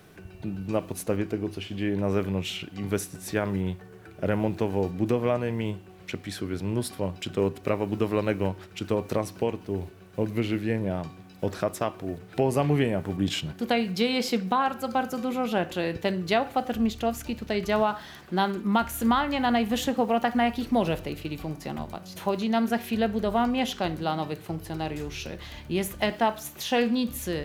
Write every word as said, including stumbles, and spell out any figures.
na podstawie tego, co się dzieje na zewnątrz, inwestycjami remontowo-budowlanymi. Przepisów jest mnóstwo, czy to od prawa budowlanego, czy to od transportu, od wyżywienia, od hacapu, po zamówienia publiczne. Tutaj dzieje się bardzo, bardzo dużo rzeczy. Ten dział kwatermistrzowski tutaj działa na, maksymalnie na najwyższych obrotach, na jakich może w tej chwili funkcjonować. Wchodzi nam za chwilę budowa mieszkań dla nowych funkcjonariuszy. Jest etap strzelnicy.